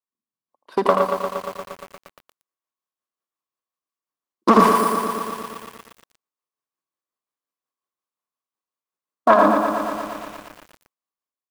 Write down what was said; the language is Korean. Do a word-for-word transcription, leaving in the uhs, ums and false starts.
둘 다. 아.